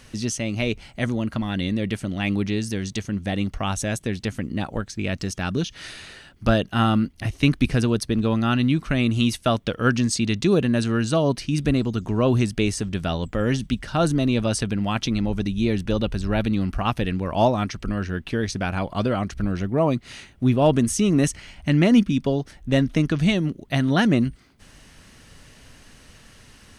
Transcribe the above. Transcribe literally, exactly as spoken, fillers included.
It's just saying, hey, everyone come on in. There are different languages. There's different vetting process. There's different networks that he had to establish. But um, I think because of what's been going on in Ukraine, he's felt the urgency to do it. And as a result, he's been able to grow his base of developers because many of us have been watching him over the years build up his revenue and profit. And we're all entrepreneurs who are curious about how other entrepreneurs are growing. We've all been seeing this. And many people then think of him and Lemon